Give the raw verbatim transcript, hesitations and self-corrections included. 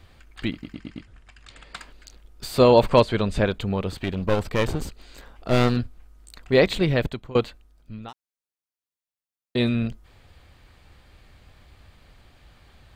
B. So of course we don't set it to motor speed in both cases. Um, we actually have to put nine in